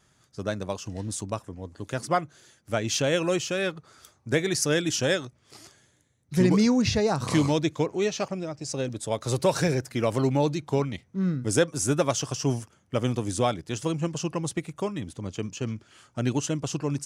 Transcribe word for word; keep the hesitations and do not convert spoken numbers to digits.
זה עדיין דבר שהוא מאוד מסובך ומאוד לוקח זמן, והישאר, לא יישאר, דגל ישראל יישאר. ולמי הוא יישייך? כי הוא מאוד איקוני, הוא יישייך למדינת ישראל בצורה כזאת או אחרת, כאילו, אבל הוא מאוד איקוני. Mm. וזה, זה דבר שחשוב להבין אותו ויזואלית. יש דברים שהם פשוט לא מספיק איקוניים, זאת אומרת, שהם, שהם, הנראות שלהם פשוט לא